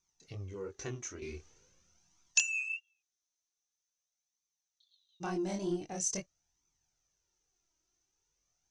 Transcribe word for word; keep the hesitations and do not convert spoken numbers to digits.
in your country. By many as